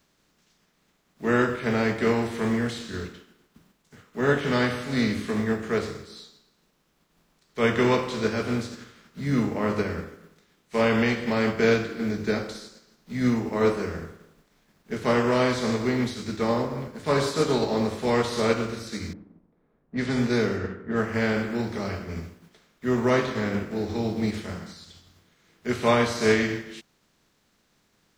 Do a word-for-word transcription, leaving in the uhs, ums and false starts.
Where can I go from your Spirit? Where can I flee from your presence? If I go up to the heavens, you are there. If I make my bed in the depths, you are there. If I rise on the wings of the dawn, if I settle on the far side of the sea, even there your hand will guide me. Your right hand will hold me fast. If I say,